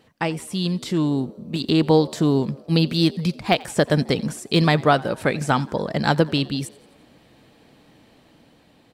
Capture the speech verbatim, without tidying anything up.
I seem to be able to maybe detect certain things in my brother, for example, and other babies.